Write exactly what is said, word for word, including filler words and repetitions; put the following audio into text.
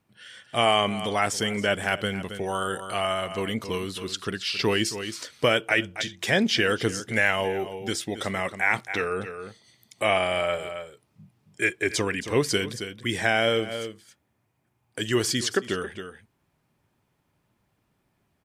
Um, the last thing that happened before uh, voting closed was Critics' Choice. But I d- can share, because now this will come out after uh, it, it's already posted. We have a U S C scripter.